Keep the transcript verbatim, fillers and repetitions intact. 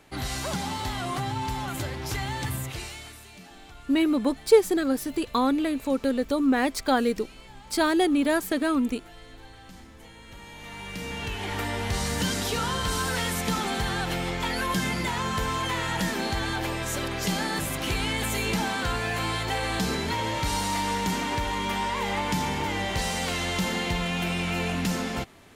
మేము బుక్ చేసిన వసతి ఆన్లైన్ ఫోటోలతో మ్యాచ్ కాలేదు. చాలా నిరాశగా ఉంది.